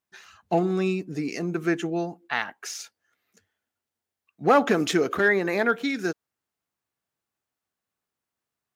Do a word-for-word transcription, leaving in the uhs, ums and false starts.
only the individual acts. Welcome to Aquarian Anarchy. The